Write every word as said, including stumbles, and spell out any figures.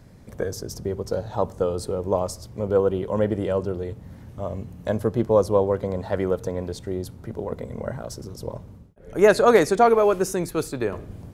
like this is to be able to help those who have lost mobility, or maybe the elderly, um, and for people as well working in heavy lifting industries, people working in warehouses as well. Yes, okay, so talk about what this thing's supposed to do.